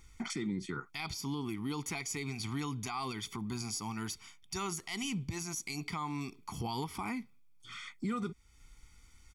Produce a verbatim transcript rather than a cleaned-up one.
tax savings here. Absolutely. Real tax savings, real dollars for business owners. Does any business income qualify? You know, the